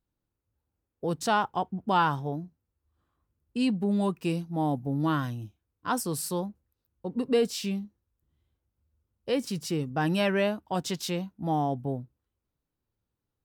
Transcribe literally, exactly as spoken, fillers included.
ụcha ọkpụkpọ ahụ, ịbụ nwoke ma ọ bụ nwanyị, asụsụ, okpukpechi, echiche banyere ọchịchị ma ọ bụ